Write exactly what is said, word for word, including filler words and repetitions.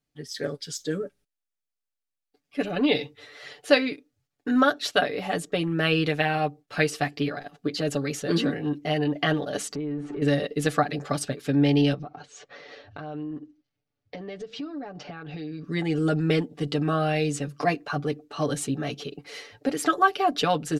just, I'll just do it. Good on you. So much, though, has been made of our post-fact era, which as a researcher mm-hmm. and, and an analyst is, is, a, is a frightening prospect for many of us. Um, and there's a few around town who really lament the demise of great public policy making. But it's not like our jobs as